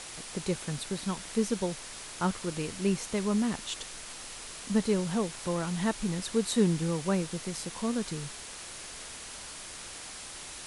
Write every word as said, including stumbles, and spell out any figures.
The difference was not visible. Outwardly, at least, they were matched. But ill health or unhappiness would soon do away with this equality.